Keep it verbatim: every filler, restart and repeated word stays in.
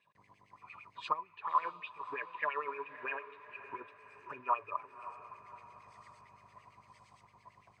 Sometimes they're carrying that with another.